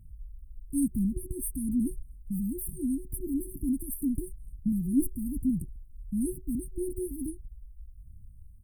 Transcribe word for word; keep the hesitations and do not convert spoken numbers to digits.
ఈ కంప్యూటర్ స్టోరీలో వయసు ఎంత ఉన్నది కనిపిస్తుంటే నా వల్ల కావట్లేదు. ఏ పని పూర్తి అవ్వదు.